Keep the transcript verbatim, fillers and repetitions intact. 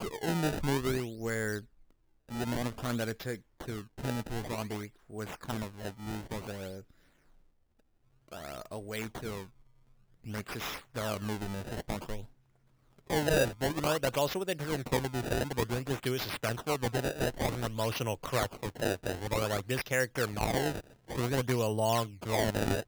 in this movie where the amount of time that it took to turn into a zombie was kind of like used as a uh, a way to make this uh, movie more suspenseful. Oh yeah, but you know, that's also what they did in Cloverfield film, but they didn't just do it suspenseful, they did it as an emotional crux for characters. Where they're like, this character matters, so we're gonna do a long, drawn